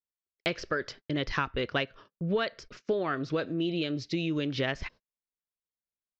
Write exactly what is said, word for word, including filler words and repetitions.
expert in a topic? Like, what forms, what mediums do you ingest?